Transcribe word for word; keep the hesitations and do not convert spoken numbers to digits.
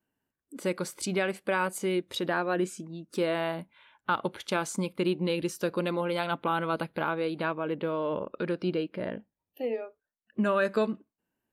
se jako střídali v práci, předávali si dítě a občas některý dny, kdy si to jako nemohli nějak naplánovat, tak právě jí dávali do, do té daycare. Ty jo. No jako